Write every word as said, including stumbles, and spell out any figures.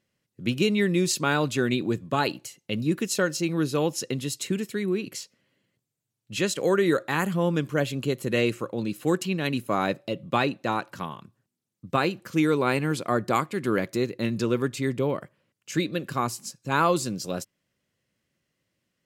Begin your new smile journey with Byte, and you could start seeing results in just two to three weeks. Just order your at-home impression kit today for only fourteen ninety-five at byte dot com. Byte clear liners are doctor-directed and delivered to your door. Treatment costs thousands less.